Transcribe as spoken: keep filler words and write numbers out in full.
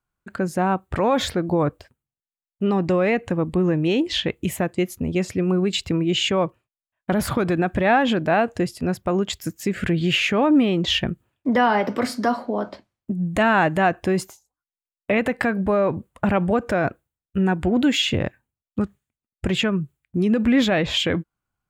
только за прошлый год. Но до этого было меньше, и, соответственно, если мы вычтем еще расходы на пряжу, да, то есть у нас получится цифры еще меньше. Да, это просто доход. Да, да, то есть это как бы работа на будущее, ну, причем не на ближайшее.